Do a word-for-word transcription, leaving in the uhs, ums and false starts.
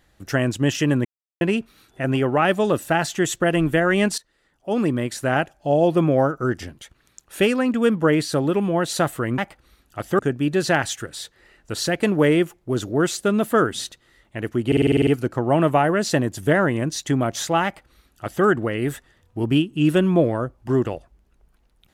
transmission in the community, and the arrival of faster-spreading variants only makes that all the more urgent. Failing to embrace a little more suffering, a third could be disastrous. The second wave was worse than the first, and if we give the coronavirus and its variants too much slack, a third wave will be even more brutal.